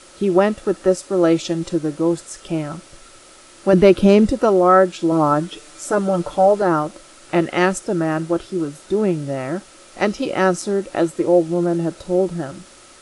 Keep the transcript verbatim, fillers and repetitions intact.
He went with this relation to the ghost's camp. When they came to the large lodge, someone called out and asked the man what he was doing there, and he answered as the old woman had told him.